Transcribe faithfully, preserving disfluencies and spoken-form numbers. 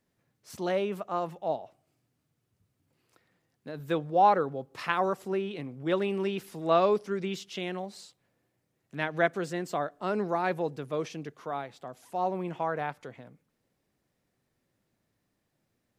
slave of all. The water will powerfully and willingly flow through these channels, and that represents our unrivaled devotion to Christ, our following hard after him.